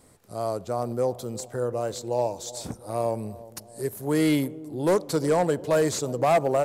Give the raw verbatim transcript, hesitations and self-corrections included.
uh, John Milton's Paradise Lost. Um, if we look to the only place in the Bible